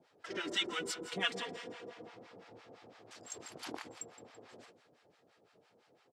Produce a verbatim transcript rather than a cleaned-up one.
Command sequence cancelled.